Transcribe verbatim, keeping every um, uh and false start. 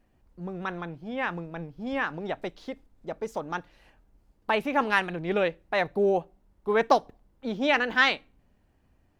มึงมันมันเหี้ยมึงมันเหี้ยมึงอย่าไปคิดอย่าไปสนมันไปที่ทำงานมันเดี๋ยวนี้เลยไปกับกูกูไปตบอีเหี้ยนั้นให้